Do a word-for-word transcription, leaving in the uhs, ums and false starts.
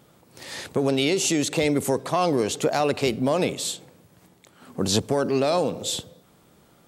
But when the issues came before Congress to allocate monies or to support loans